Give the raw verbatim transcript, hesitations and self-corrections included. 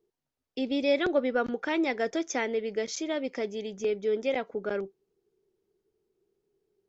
Ibi rero ngo biba mu kanya gato cyane bigashira bikagira igihe byongera kugaruka